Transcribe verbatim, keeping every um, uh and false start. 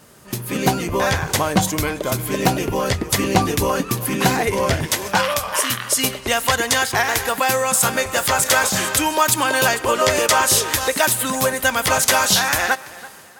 Feeling the boy, my instrumental. Feeling the boy, feeling the boy, feeling the boy. See, see, therefore the nyash like a virus, I make the flash crash. Too much money like Polo Bash. They catch flu anytime I flash cash.